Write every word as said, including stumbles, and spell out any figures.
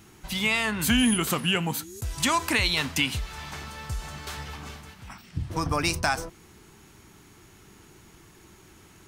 Bien. Sí, lo sabíamos. Yo creía en ti. Futbolistas.